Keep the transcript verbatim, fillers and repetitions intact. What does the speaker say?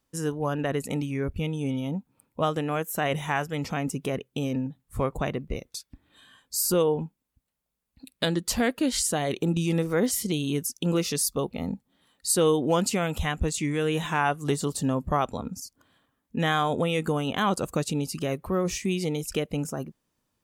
is the one that is in the European Union, while the north side has been trying to get in for quite a bit. So on the Turkish side, in the university, it's English is spoken. So once you're on campus, you really have little to no problems. Now, when you're going out, of course, you need to get groceries, you need to get things like